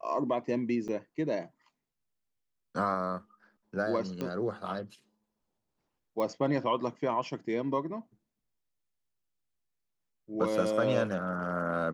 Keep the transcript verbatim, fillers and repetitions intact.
اربع ايام بيزا كده يعني. اه لا يعني وأسب... اروح عادي. واسبانيا تقعد لك فيها عشرة ايام برضه. و... بس اسبانيا انا